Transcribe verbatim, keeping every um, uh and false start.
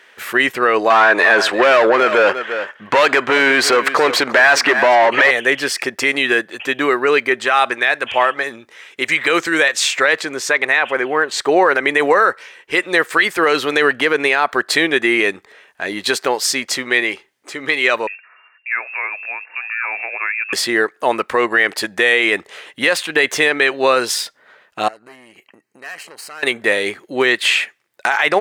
free throw line as well. One of the bugaboos of Clemson basketball. Man, they just continue to to do a really good job in that department. And if you go through that stretch in the second half where they weren't scoring, I mean, they were hitting their free throws when they were given the opportunity, and uh, you just don't see too many too many of them this here on the program today. And yesterday, Tim, it was uh, the National Signing Day, which I don't